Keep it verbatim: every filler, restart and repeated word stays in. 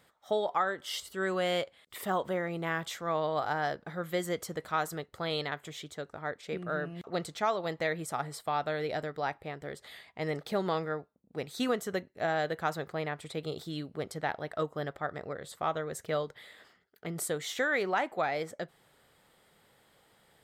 whole arch through it felt very natural. Uh, her visit to the cosmic plane after she took the heart-shaped mm-hmm. herb. When T'Challa went there, he saw his father, the other Black Panthers, and then Killmonger, when he went to the uh, the cosmic plane after taking it, he went to that like Oakland apartment where his father was killed. And so Shuri, likewise,